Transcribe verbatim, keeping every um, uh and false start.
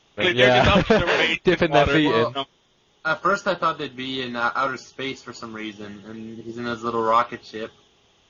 Yeah. Dipping their feet in. No. At first I thought they'd be in uh, outer space for some reason, and he's in his little rocket ship.